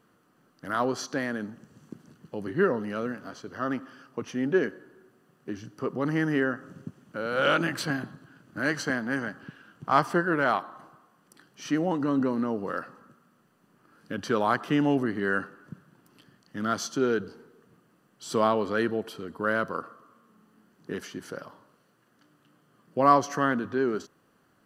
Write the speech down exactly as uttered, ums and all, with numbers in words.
And I was standing over here on the other, and I said, honey, what you need to do is you put one hand here, uh, next hand, next hand, next hand. I figured out she wasn't going to go nowhere until I came over here and I stood so I was able to grab her if she fell. What I was trying to do is